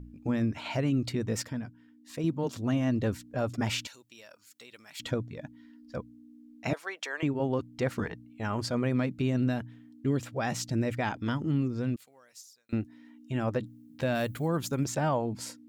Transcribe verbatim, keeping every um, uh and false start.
when heading to this kind of fabled land of, of Meshtopia, of data Meshtopia. So every journey will look different. You know, somebody might be in the northwest and they've got mountains and forests, and, you know, the, the dwarves themselves